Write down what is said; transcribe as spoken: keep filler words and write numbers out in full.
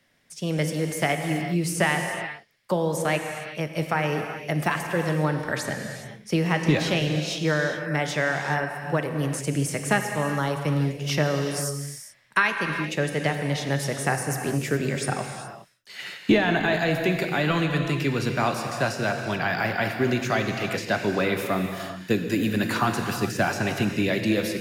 team, as you had said, you you set goals like if, if I am faster than one person. So you had to yeah. change your measure of what it means to be successful in life, and you chose, I think you chose the definition of success as being true to yourself. Yeah, and I, I think, I don't even think it was about success at that point. I, I, I really tried to take a step away from the, the even the concept of success, and I think the idea of success